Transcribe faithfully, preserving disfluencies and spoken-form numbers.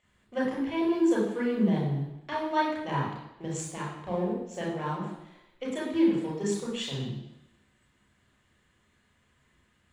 "The companions of free men. I like that, Miss Stackpole," said Ralph. "It's a beautiful description."